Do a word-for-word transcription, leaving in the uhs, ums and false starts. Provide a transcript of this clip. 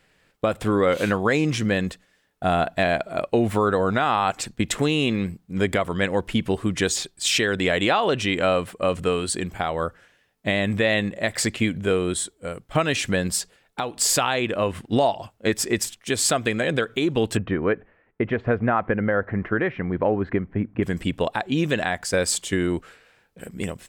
but through a, an arrangement, uh, uh, overt or not, between the government or people who just share the ideology of of those in power, and then execute those uh, punishments outside of law. It's it's just something that they're able to do it. It just has not been American tradition. We've always given given people even access to, you know,